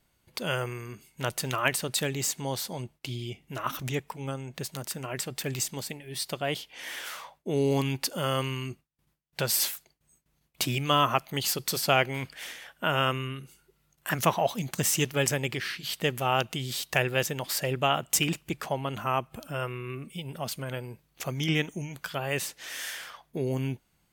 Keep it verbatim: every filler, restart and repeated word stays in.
ähm, Nationalsozialismus und die Nachwirkungen des Nationalsozialismus in Österreich. Und ähm, das Thema hat mich sozusagen ähm, einfach auch interessiert, weil es eine Geschichte war, die ich teilweise noch selber erzählt bekommen habe ähm, in, aus meinem Familienumkreis. Und